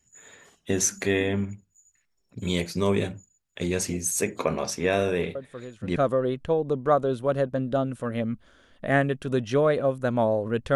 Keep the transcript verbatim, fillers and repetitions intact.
Es que mi exnovia, ella sí se conocía de, For his de recovery, told the brothers what had been done for him, and to the joy of them all, returned